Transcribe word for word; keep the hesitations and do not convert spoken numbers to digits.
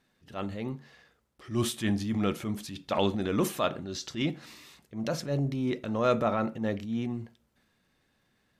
dranhängen, plus den siebenhundertfünfzigtausend in der Luftfahrtindustrie. Eben das werden die erneuerbaren Energien